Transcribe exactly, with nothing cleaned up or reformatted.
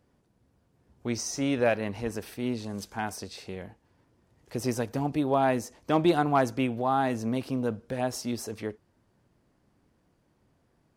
We see that in his Ephesians passage here. Because he's like, don't be wise, don't be unwise, be wise, making the best use of your